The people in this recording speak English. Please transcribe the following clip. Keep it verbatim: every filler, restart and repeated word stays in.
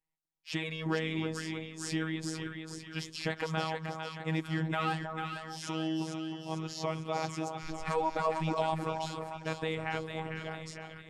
Shady Rays, serious, just check them out. And if you're not sold on the sunglasses, how about the offers that they have?